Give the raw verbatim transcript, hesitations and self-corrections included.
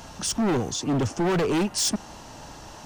schools into four to eight